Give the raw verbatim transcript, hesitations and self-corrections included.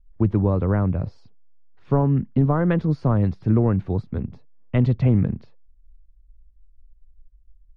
with the world around us. From environmental science to law enforcement, entertainment,